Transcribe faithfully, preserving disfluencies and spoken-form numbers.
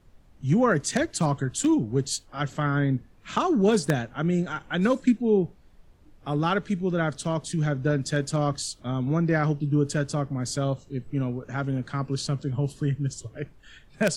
you are a tech talker too, which I find, how was that? I mean, I, I know people, a lot of people that I've talked to have done TED Talks. Um, one day I hope to do a TED Talk myself, if, you know, having accomplished something, hopefully in this life. That's